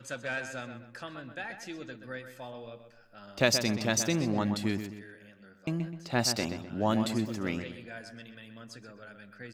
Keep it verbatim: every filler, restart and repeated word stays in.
What's up, guys? I'm coming back to you with a great follow-up. Um, testing, testing, testing, one, two, three. Testing, one, two, three. You guys many, many months ago, but I've been crazy